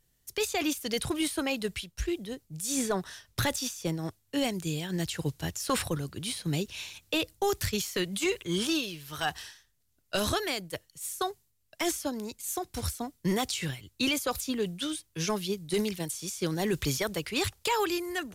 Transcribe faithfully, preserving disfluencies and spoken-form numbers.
Spécialiste des troubles du sommeil depuis plus de dix ans, praticienne en E M D R, naturopathe, sophrologue du sommeil et autrice du livre Remède sans insomnie cent pour cent naturel. Il est sorti le douze janvier deux mille vingt-six et on a le plaisir d'accueillir Caroline.